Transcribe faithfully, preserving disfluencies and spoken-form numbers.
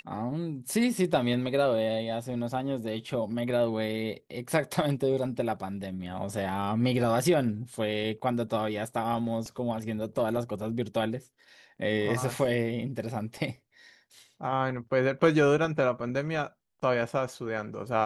Aún, sí, sí, también me gradué ahí hace unos años. De hecho, me gradué exactamente durante la pandemia. O sea, mi graduación fue cuando todavía estábamos como haciendo todas las cosas virtuales. Eh, eso Ah, fue interesante. ay, no puede ser. Pues yo durante la pandemia todavía estaba estudiando, o sea,